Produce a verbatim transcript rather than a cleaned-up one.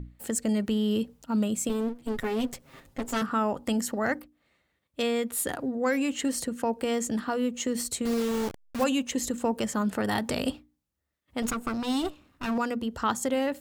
is going to be amazing and great. That's not how things work. It's where you choose to focus and how you choose to, what you choose to focus on for that day. And so for me, I want to be positive.